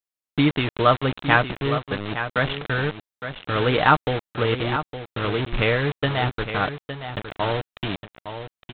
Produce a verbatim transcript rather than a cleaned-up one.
See these lovely cabbages and fresh herbs, early apple, late apples, early pears and apricots, and all cheap.